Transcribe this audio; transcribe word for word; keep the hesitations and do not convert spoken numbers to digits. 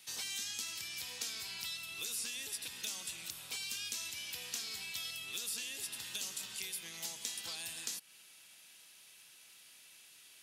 Little sister, don't you, little sister, don't you kiss me once or twice.